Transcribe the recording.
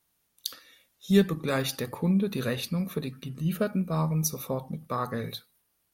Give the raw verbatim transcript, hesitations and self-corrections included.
Hier begleicht der Kunde die Rechnung für die gelieferten Waren sofort mit Bargeld.